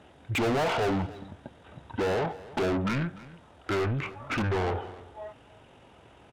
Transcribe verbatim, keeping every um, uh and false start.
Jawaharlal, Gauri and Jinnah.